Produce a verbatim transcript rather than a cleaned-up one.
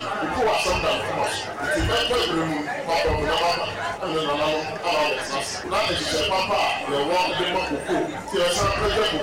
Uko wa somda kuma. Ti ba ko bre mu pa ko na ba. Ana na na ala le sas. Na e se papa le wa de ma ko. Ti e sa preje